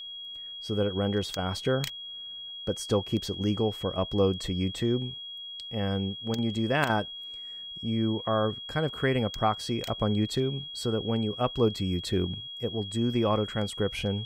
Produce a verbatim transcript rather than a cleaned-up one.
so that it renders faster, but still keeps it legal for upload to YouTube. And when you do that, you are kind of creating a proxy up on YouTube so that when you upload to YouTube, it will do the auto transcription